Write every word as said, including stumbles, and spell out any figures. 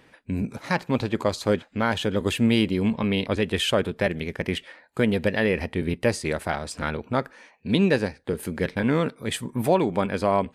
hát mondhatjuk azt, hogy másodlagos médium, ami az egyes sajtótermékeket is könnyebben elérhetővé teszi a felhasználóknak. Mindezektől függetlenül, és valóban ez a